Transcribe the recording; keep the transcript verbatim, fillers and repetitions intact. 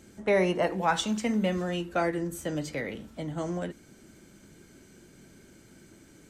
Buried at Washington Memory Gardens Cemetery in Homewood.